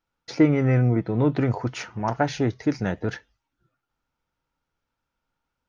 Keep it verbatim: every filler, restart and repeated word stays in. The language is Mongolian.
энерги үед өнөөдрийн хүч маргаашийн итгэл найдвар.